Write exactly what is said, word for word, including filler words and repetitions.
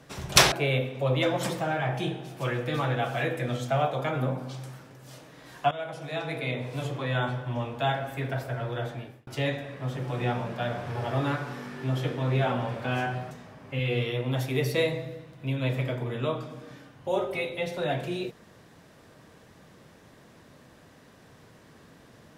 Que podíamos instalar aquí por el tema de la pared que nos estaba tocando, ha dado la casualidad de que no se podía montar ciertas cerraduras ni chet, no se podía montar una garona, no se podía montar eh, una S I D S ni una I C K Cubre Lock, porque esto de aquí